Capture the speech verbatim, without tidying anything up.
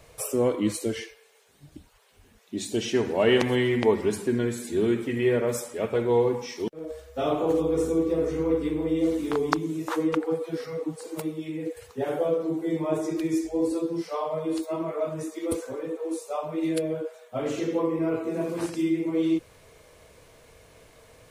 истощ... истощеваемый божественной силой Тебе, распятого чуда. Так благослови Тебя в животе моем, и о имени Твоем поддерживаются мои. Яко от лука и масти Ты исполнится душа моя, с нами радости восхвалит уста мои, а еще поминах Ты на постели моей.